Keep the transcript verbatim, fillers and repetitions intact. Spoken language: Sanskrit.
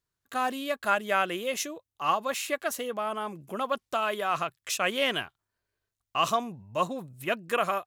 सर्वकारीयकार्यालयेषु आवश्यकसेवानां गुणवत्तायाः क्षयेन अहं बहु व्यग्रः अस्मि।